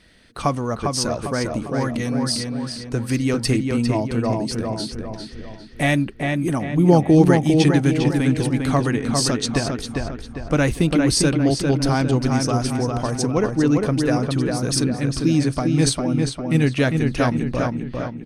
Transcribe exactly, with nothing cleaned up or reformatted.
cover up cover itself, up right? Itself, the right? organs, organs, the videotape being altered, all these things. And, and you know, and, we won't know, go over each individual thing because we covered it in such depth. But I think it was said multiple times over these last four parts. And what it really comes down to is this, and please, if I miss one, interject and tell me.